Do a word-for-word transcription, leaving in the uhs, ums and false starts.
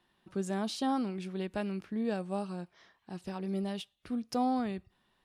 poser un chien, donc je voulais pas non plus avoir euh, à faire le ménage tout le temps et